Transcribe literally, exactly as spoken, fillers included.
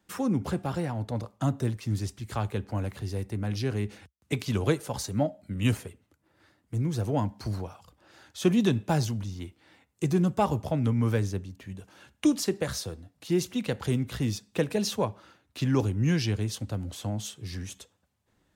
Il faut nous préparer à entendre un tel qui nous expliquera à quel point la crise a été mal gérée et qu'il aurait forcément mieux fait. Mais nous avons un pouvoir, celui de ne pas oublier et de ne pas reprendre nos mauvaises habitudes. Toutes ces personnes qui expliquent après une crise, quelle qu'elle soit, qu'ils l'auraient mieux gérée sont à mon sens justes